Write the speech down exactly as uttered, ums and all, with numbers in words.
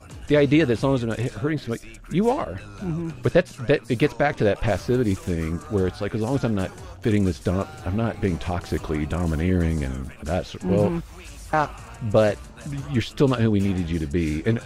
the idea that as long as they're not hurting somebody, you are. Mm-hmm. But that's that. It gets back to that passivity thing where it's like, as long as I'm not fitting this, dom- I'm not being toxically domineering, and that's well. Mm-hmm. uh, but you're still not who we needed you to be. And